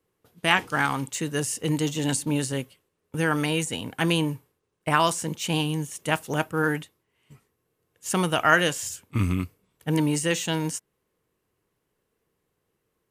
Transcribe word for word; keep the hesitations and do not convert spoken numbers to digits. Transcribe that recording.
background to this indigenous music. They're amazing. I mean, Alice in Chains, Def Leppard, some of the artists mm-hmm. and the musicians.